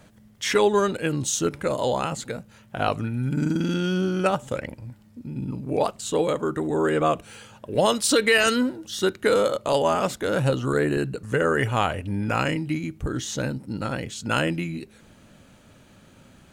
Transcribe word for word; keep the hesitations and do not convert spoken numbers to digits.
Children in Sitka, Alaska have nothing whatsoever to worry about. Once again, Sitka, Alaska has rated very high, ninety percent nice. ninety